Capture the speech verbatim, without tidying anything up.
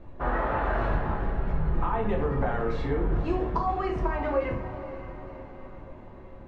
I never embarrass you. You always find a way to